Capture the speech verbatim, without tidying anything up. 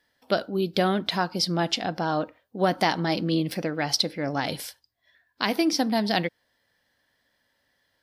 but we don't talk as much about what that might mean for the rest of your life. I think sometimes under